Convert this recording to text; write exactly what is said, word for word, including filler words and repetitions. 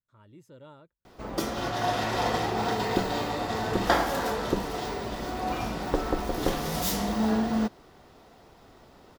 हालींसराक